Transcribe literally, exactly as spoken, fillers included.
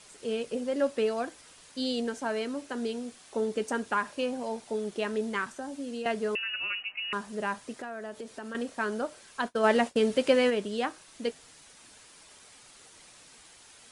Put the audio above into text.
eh, es de lo peor y no sabemos también con qué chantajes o con qué amenazas, diría yo, más drástica, ¿verdad? Te está manejando a toda la gente que debería de